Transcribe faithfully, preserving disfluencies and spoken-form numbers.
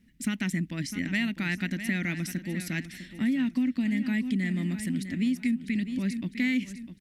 satasen pois siitä velkaa ja katsot seuraavassa kuussa, että ajaa korkoinen kaikkineen, mä oon maksanut sitä viisikymppiä nyt pois, okei. Okay.